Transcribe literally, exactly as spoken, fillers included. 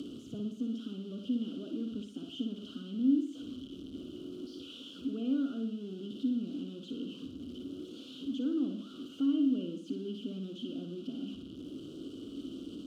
spend some time looking at what your perception of time is. Where are you leaking your energy? Journal five ways you leak your energy every day.